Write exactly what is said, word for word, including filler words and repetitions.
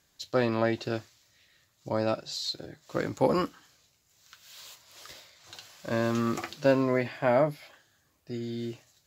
explain later why that's uh, quite important. Um, then we have the